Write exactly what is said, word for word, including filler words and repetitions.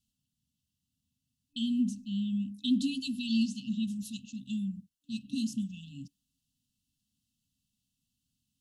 And um, and do the values that you have reflect your own like personal values?